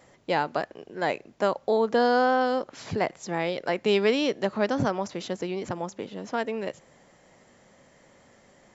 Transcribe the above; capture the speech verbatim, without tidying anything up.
ya but like the older flats right like they really the corridors are more spacious the units are more spacious so I think that's